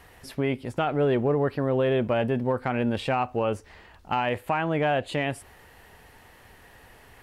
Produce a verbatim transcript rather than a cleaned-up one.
This week, it's not really woodworking related, but I did work on it in the shop, was I finally got a chance